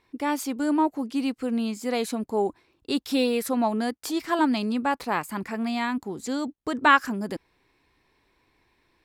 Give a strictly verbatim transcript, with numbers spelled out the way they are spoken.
गासिबो मावख'गिरिफोरनि जिरायसमखौ एखे समावनो थि खालामनायनि बाथ्रा सानखांनाया आंखौ जोबोद बाखांहोदों।